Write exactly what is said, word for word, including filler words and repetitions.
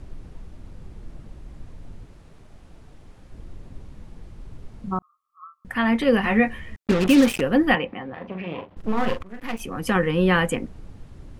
啊，看来这个还是有一定的学问在里面的，就是猫也不是太喜欢像人一样的检